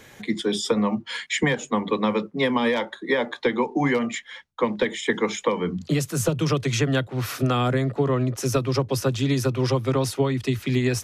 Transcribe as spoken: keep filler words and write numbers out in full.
I co jest ceną śmieszną, to nawet nie ma jak, jak tego ująć w kontekście kosztowym. Jest za dużo tych ziemniaków na rynku, rolnicy za dużo posadzili, za dużo wyrosło i w tej chwili jest